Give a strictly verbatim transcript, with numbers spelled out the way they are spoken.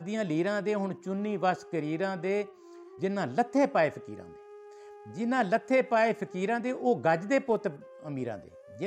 ਦੀਆਂ ਲੀਰਾਂ ਦੇ ਹੁਣ ਚੁੰਨੀ ਵਸ ਕਰੀਰਾਂ ਦੇ, ਜਿਨ੍ਹਾਂ ਲੱਥੇ ਪਾਏ ਫਕੀਰਾਂ ਦੇ, ਜਿਨ੍ਹਾਂ ਲੱਥੇ ਪਾਏ ਫਕੀਰਾਂ ਦੇ, ਉਹ ਗੱਜ ਦੇ ਪੁੱਤ ਅਮੀਰਾਂ ਦੇ।